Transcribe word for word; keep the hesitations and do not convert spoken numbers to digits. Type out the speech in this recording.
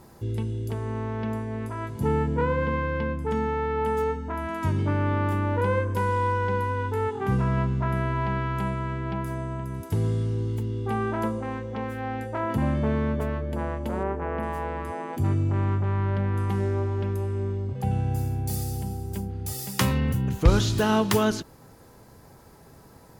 First I was